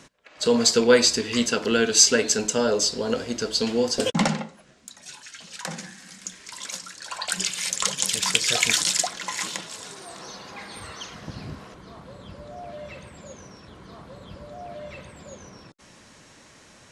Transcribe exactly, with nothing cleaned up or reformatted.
It's almost a waste to heat up a load of slates and tiles. Why not heat up some water? Just a second.